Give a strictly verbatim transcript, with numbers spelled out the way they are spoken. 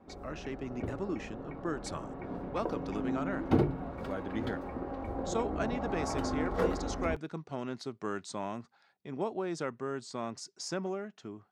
are shaping the evolution of birdsong. Welcome to Living on Earth. Glad to be here. So, I need the basics here. Please describe the components of birdsong. In what ways are birdsongs similar to